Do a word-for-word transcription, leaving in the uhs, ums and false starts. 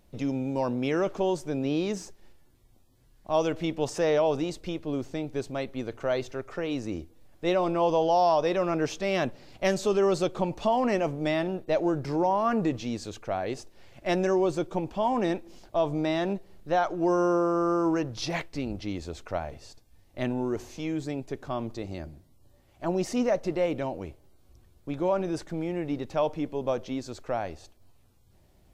do more miracles than these, other people say, oh, these people who think this might be the Christ are crazy. They don't know the law. They don't understand. And so there was a component of men that were drawn to Jesus Christ, and there was a component of men that were rejecting Jesus Christ and were refusing to come to Him. And we see that today, don't we? We go into this community to tell people about Jesus Christ.